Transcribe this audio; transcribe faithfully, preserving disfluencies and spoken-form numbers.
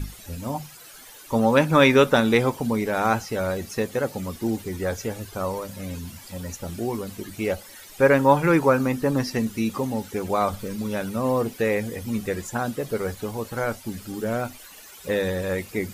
¿no? Como ves, no he ido tan lejos como ir a Asia, etcétera, como tú, que ya sí has estado en, en Estambul o en Turquía. Pero en Oslo igualmente me sentí como que, wow, estoy muy al norte, es, es muy interesante, pero esto es otra cultura eh, que,